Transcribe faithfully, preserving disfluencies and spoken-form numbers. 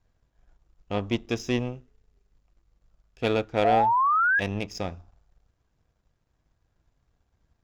Robitussin, Calacara, and Nixon.